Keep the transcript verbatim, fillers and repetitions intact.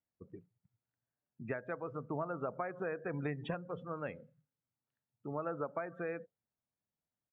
होते, ज्याच्यापासून तुम्हाला जपायचं आहे ते म्लेच्छांपासून नाही, तुम्हाला जपायचं आहे